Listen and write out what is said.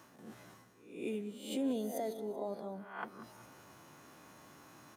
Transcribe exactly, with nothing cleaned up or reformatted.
与居民在做沟通。